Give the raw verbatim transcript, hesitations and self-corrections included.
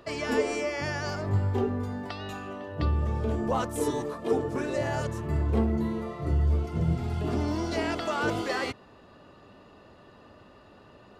Yeah, yeah. Пацук куплет не подбей.